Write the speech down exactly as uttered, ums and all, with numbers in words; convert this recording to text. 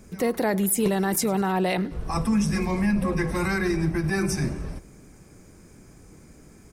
de tradițiile naționale. Atunci, din momentul declarării independenței,